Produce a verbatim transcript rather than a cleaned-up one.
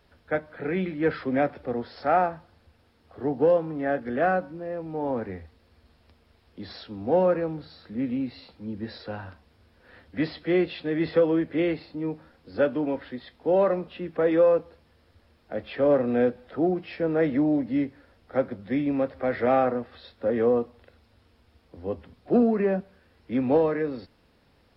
как крылья шумят паруса, кругом неоглядное море, и с морем слились небеса. Беспечно веселую песню, задумавшись, кормчий поет, а черная туча на юге, как дым от пожаров, встает. Вот буря и море